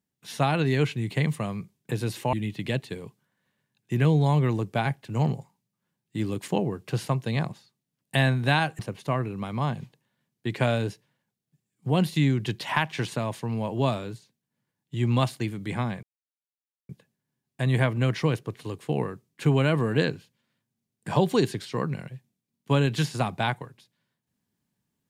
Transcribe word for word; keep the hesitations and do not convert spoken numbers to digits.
side of the ocean you came from is as far as you need to get to. You no longer look back to normal. You look forward to something else. And that started in my mind, because once you detach yourself from what was, you must leave it behind. And you have no choice but to look forward to whatever it is. Hopefully it's extraordinary, but it just is not backwards.